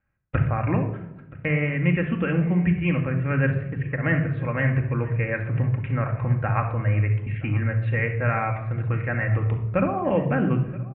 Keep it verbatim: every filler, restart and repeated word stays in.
per farlo. E mi è piaciuto, è un compitino perché fa vedere chiaramente solamente quello che era stato un pochino raccontato nei vecchi film, eccetera, facendo qualche aneddoto, però bello,